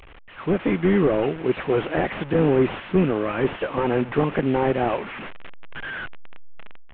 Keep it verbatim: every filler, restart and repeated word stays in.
Cliffy B-roll, which was accidentally spoonerized on a drunken night out.